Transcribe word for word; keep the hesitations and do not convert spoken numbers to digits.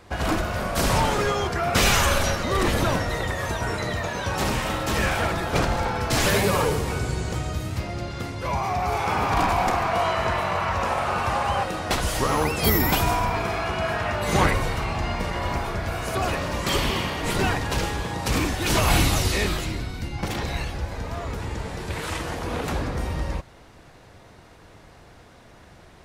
Round two. Fight. Sonic. Snack. I'll end you.